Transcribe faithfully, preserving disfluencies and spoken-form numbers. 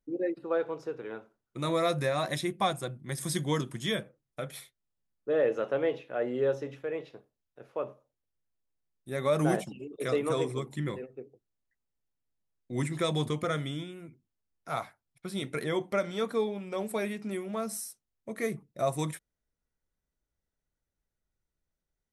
E aí isso vai acontecer, tá ligado? O namorado dela é shapeado, sabe? Mas se fosse gordo, podia? Sabe? É, exatamente. Aí ia ser diferente, né? É foda. E agora o Não, esse último, aí, que esse ela, aí que não ela tem usou como. aqui, Esse aí meu. não tem como. O último que ela botou pra mim. Ah, tipo assim, pra, eu, pra mim é o que eu não faria de jeito nenhum, mas. Ok. Ela falou que, tipo,